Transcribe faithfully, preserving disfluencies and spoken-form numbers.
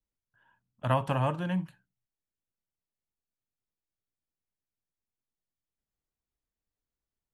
راوتر هاردنينج.